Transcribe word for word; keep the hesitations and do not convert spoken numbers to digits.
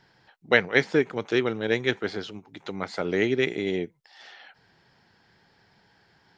Bueno, este, como te digo, el merengue, pues, es un poquito más alegre, eh